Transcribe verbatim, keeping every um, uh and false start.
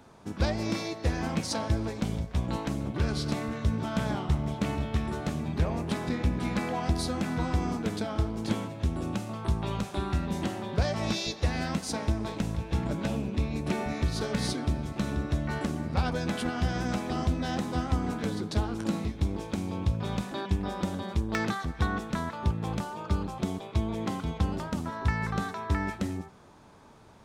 Lay down sadly, resting in my arms. Don't you think you want someone to talk to? Lay down sadly, no need to leave so soon. I've been trying all night long just to talk to you.